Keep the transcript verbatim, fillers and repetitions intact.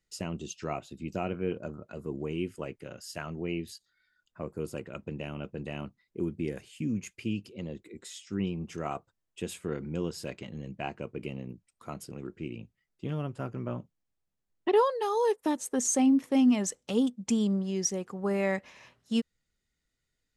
sound just drops. If you thought of it of, of a wave, like uh, sound waves, how it goes like up and down, up and down, it would be a huge peak and an extreme drop just for a millisecond and then back up again and constantly repeating. Do you know what I'm talking about? I don't know if that's the same thing as eight D music where you